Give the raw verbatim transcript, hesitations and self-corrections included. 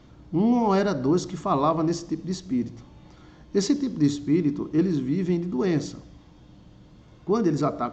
Um ou era dois que falavam nesse tipo de espírito. Esse tipo de espírito, eles vivem de doença. Quando eles atacam